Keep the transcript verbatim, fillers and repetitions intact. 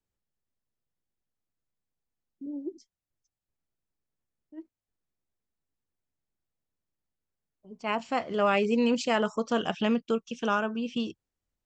انت عارفة لو عايزين نمشي على خطى الافلام التركي في العربي، في